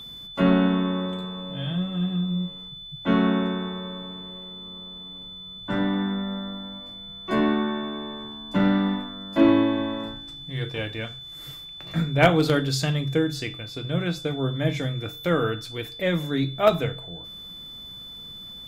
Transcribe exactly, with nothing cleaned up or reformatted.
And you get the idea. That was our descending third sequence. So notice that we're measuring the thirds with every other chord.